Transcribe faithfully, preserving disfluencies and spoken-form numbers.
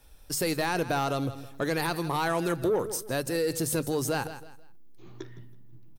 say that about them are going to have them higher on their boards. That's, it's as simple as that.